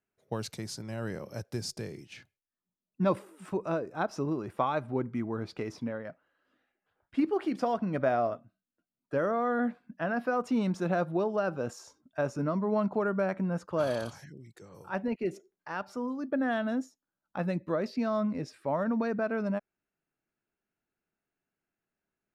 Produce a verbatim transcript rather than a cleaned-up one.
worst case scenario at this stage. No, f- uh, absolutely. Five would be worst case scenario. People keep talking about there are N F L teams that have Will Levis as the number one quarterback in this class. Oh, here we go. I think it's absolutely bananas. I think Bryce Young is far and away better than